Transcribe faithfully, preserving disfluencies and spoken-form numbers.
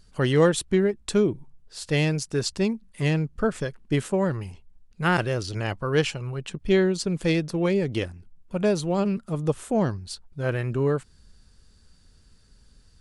For your spirit, too, stands distinct and perfect before me, not as an apparition which appears and fades away again, but as one of the forms that endure.